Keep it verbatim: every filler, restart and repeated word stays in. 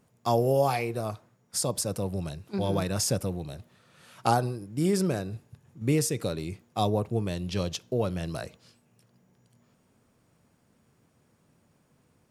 a wider subset of women, mm-hmm. or a wider set of women. And these men basically are what women judge all men by.